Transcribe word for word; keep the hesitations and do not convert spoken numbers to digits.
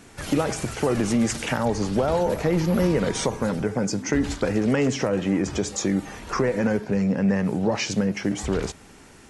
He likes to throw diseased cows as well, occasionally, you know, softening up the defensive troops, but his main strategy is just to create an opening and then rush as many troops through it.